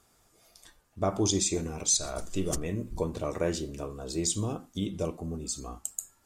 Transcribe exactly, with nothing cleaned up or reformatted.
Va posicionar-se activament contra el règim del nazisme i del comunisme.